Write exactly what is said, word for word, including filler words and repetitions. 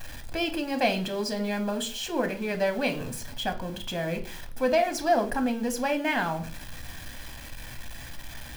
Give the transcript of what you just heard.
"Speaking of angels, and you're most sure to hear their wings," chuckled Jerry, "for there's Will coming this way now."